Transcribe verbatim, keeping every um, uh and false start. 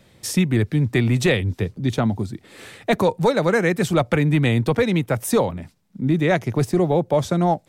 flessibile, più intelligente, diciamo così. Ecco, voi lavorerete sull'apprendimento per imitazione. L'idea è che questi robot possano